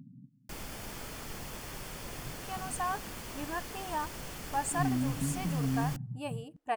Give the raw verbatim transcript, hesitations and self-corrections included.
के अनुसार विभक्ति या उपसर्ग से जुड़कर यही